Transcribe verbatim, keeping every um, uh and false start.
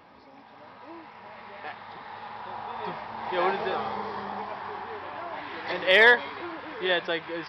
Yeah, what is it? An air? Yeah, it's like it's